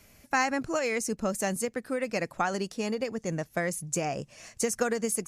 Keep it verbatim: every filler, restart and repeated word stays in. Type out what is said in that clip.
Five employers who post on ZipRecruiter get a quality candidate within the first day. Just go to this